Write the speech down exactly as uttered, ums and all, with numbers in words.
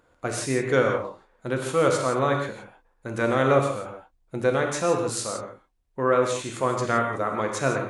I see a girl, and at first I like her, and then I love her, and then I tell her so, or else she finds it out without my telling.